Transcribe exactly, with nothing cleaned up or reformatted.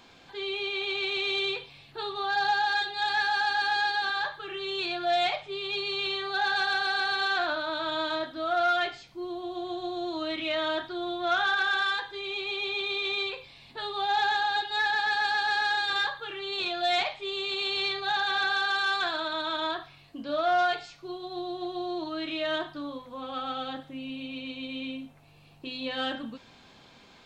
Як би